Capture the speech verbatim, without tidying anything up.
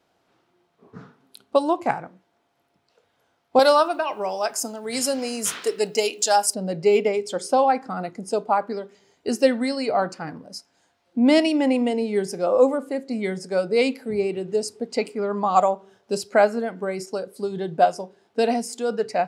But look at them. What I love about Rolex, and the reason these, the Datejust and the day dates are so iconic and so popular, is they really are timeless. Many, many, many years ago, over fifty years ago, they created this particular model, this President bracelet fluted bezel, that has stood the test